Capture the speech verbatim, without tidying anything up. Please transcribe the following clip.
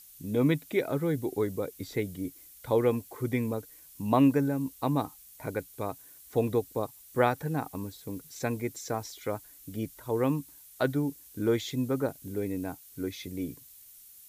ꯅꯨꯃꯤꯠꯀꯤ ꯑꯔꯣꯏꯕ ꯑꯣꯏꯕ ꯏꯁꯩꯒꯤ ꯊꯧꯔꯝ ꯈꯨꯗꯤꯡꯃꯛ ꯃꯪꯒꯂꯝ ꯑꯃ ꯊꯥꯒꯠꯄ ꯐꯣꯡꯗꯣꯛꯄ, ꯄ꯭ꯔꯥꯔꯊꯅꯥ ꯑꯃꯁꯨꯡ ꯁꯪꯒꯤꯠ ꯁꯥꯁꯇ꯭ꯔꯒꯤ ꯊꯧꯔꯝ ꯑꯗꯨ ꯂꯣꯏꯁꯤꯟꯕꯒ ꯂꯣꯏꯅꯅ ꯂꯣꯏꯁꯤꯜꯂꯤ꯫